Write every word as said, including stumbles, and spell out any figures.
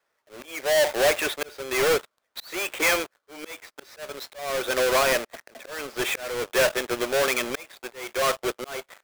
and leave off righteousness in the earth. Seek him who makes the seven stars in Orion, and turns the shadow of death into the morning, and makes the day dark with night,